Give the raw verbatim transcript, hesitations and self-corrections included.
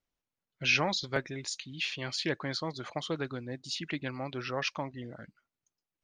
Jean Swaglewski fit ainsi la connaissance de François Dagonet, disciple également de Georges Canguilhem.